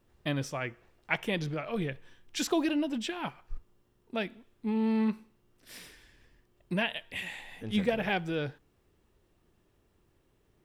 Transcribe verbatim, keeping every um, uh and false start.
And it's like, I can't just be like, oh yeah, just go get another job. Like, mm, not, you got to have the,